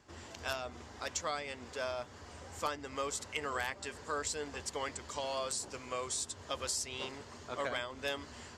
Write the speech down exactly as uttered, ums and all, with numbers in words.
Um, I try and uh, find the most interactive person that's going to cause the most of a scene okay. around them.